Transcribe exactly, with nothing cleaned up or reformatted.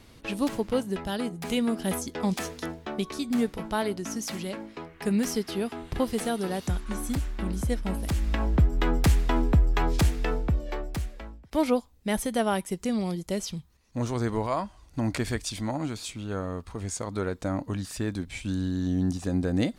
je vous propose de parler de démocratie antique. Mais qui de mieux pour parler de ce sujet que Monsieur Tur, professeur de latin ici au lycée français. Bonjour, merci d'avoir accepté mon invitation. Bonjour Déborah, donc effectivement je suis euh, professeur de latin au lycée depuis une dizaine d'années.